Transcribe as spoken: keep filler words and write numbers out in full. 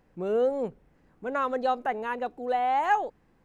มึงมะนาวมันยอมแต่งงานกับกูแล้ว